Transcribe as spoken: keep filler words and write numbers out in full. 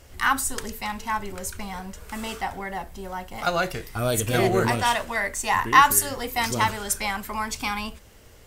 Absolutely fantabulous band. I made that word up. Do you like it? I like it. I like it's it. Good. I thought it works. Yeah, absolutely fantabulous band from Orange County.